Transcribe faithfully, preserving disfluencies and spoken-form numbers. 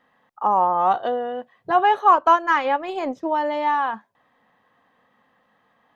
อ๋อ เออ แล้วไปขอตอนไหนอะ? ไม่เห็นชวนเลยอะ